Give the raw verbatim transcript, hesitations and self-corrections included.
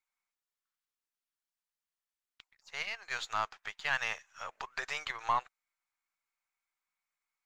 Şeye ne diyorsun abi peki? Hani e, bu dediğin gibi mant